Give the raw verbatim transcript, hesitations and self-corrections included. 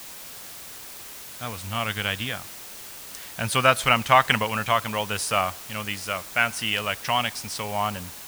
That was not a good idea. And so that's what I'm talking about when we're talking about all this, uh, you know, these uh, fancy electronics and so on, and